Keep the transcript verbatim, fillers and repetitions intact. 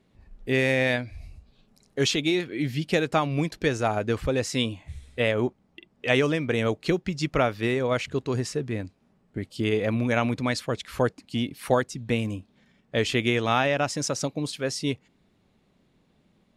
É, eu cheguei e vi que ela estava muito pesada. Eu falei assim, é, eu, aí eu lembrei, o que eu pedi para ver, eu acho que eu estou recebendo. Porque é, era muito mais forte que Fort, que Fort Benning. Aí eu cheguei lá e era a sensação como se tivesse